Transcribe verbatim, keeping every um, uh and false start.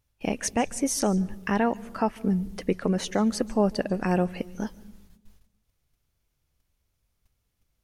He expects his son, Adolf Kaufmann, to become a strong supporter of Adolf Hitler.